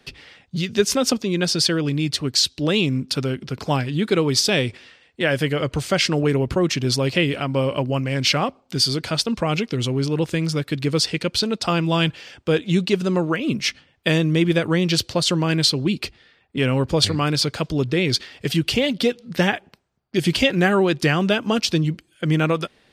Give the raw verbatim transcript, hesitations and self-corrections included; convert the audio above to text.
you, that's not something you necessarily need to explain to the, the client. You could always say, yeah, I think a, a professional way to approach it is like, hey, I'm a, a one-man shop. This is a custom project. There's always little things that could give us hiccups in a timeline, but you give them a range, and maybe that range is plus or minus a week, you know, or plus or minus a couple of days. If you can't get that, if you can't narrow it down that much, then you, I mean, I don't,